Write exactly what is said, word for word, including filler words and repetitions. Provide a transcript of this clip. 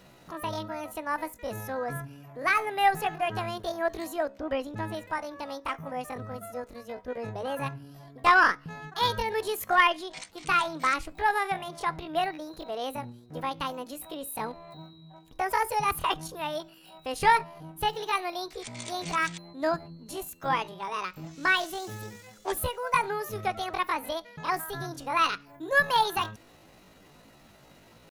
conseguem conhecer novas pessoas. Lá no meu servidor também tem outros youtubers, então vocês podem também estar tá conversando com esses outros youtubers, beleza? Então, ó, entra no Discord que tá aí embaixo, provavelmente é o primeiro link, beleza? Que vai estar tá aí na descrição. Então só você olhar certinho aí, fechou? Você clicar no link e entrar no Discord, galera. Mas enfim, o segundo anúncio que eu tenho pra fazer é o seguinte, galera. No mês aqui